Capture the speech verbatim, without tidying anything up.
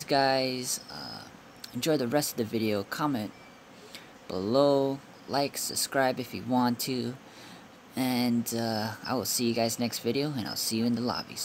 guys, uh, enjoy the rest of the video. Comment below, like, subscribe if you want to, and uh, I will see you guys next video, and I'll see you in the lobbies.